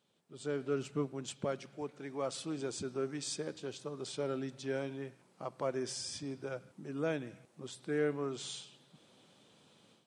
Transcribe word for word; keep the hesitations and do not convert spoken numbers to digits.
Dos servidores públicos municipais de Cotriguaçu, exercício dois mil e sete, gestão da senhora Lidiane Aparecida Milani, nos termos